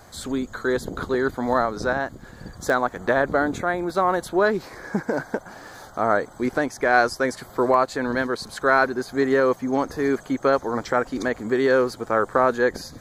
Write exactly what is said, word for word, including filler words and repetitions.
sweet, crisp, clear from where I was at. Sound like a dad burn train was on its way. All right, we thanks guys. Thanks for watching. Remember, subscribe to this video if you want to. Keep up. We're going to try to keep making videos with our projects.